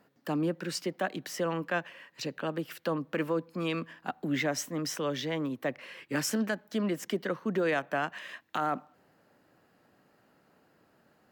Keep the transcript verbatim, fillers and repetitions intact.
Tam je prostě ta ypsilonka, řekla bych, v tom prvotním a úžasném složení. Tak já jsem nad tím vždycky trochu dojata a